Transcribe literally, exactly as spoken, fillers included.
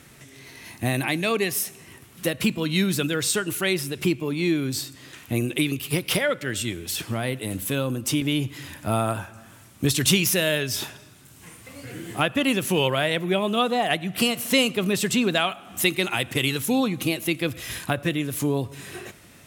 And I notice that people use them. There are certain phrases that people use and even characters use, right, in film and T V. Uh, Mister T says, I pity the fool, right? We all know that. You can't think of Mister T without thinking, I pity the fool. You can't think of I pity the fool